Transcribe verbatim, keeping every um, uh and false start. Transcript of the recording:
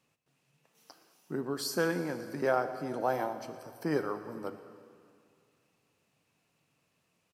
We were sitting in the V I P lounge of the theater when the